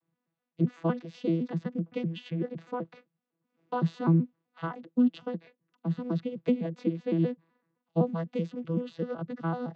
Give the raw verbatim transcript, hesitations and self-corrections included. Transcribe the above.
En folkesjæl, der sådan gennemsyrer et folk, og som har et udtryk, og som måske i det her tilfælde rummer det, som du sidder og begræder.